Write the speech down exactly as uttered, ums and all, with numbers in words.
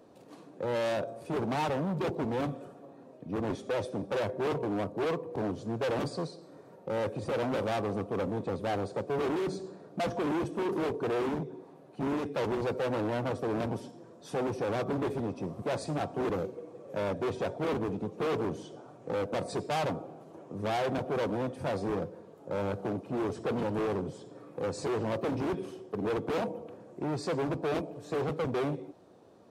é, firmaram um documento de uma espécie de um pré-acordo, um acordo com as lideranças, é, que serão levadas naturalmente às várias categorias, mas com isto eu creio que talvez até amanhã nós tenhamos solucionado em definitivo, porque a assinatura é, deste acordo, de que todos é, participaram, vai naturalmente fazer é, com que os caminhoneiros é, sejam atendidos, primeiro ponto, e segundo ponto, seja também